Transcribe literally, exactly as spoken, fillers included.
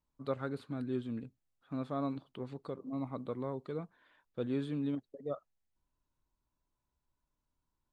احضر حاجه اسمها اليوزم لي. فانا فعلا كنت بفكر ان انا احضر لها وكده. فاليوزم لي محتاجه.